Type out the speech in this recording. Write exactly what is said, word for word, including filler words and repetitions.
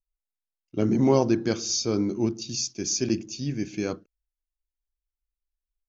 La mémoire des personnes autistes est sélective et fait appel